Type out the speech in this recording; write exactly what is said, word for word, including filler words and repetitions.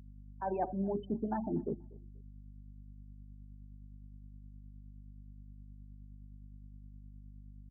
había muchísima gente.